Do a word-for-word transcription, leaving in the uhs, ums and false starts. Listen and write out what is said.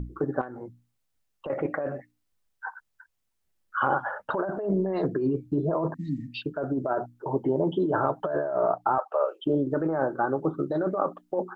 कुछ गाने क्या क्या कर हाँ, थोड़ा-सा इनमें बेस भी है और लक्ष्य का भी बात होती है ना कि यहाँ पर अ, आप कि जब इन गानों को सुनते हैं ना तो आपको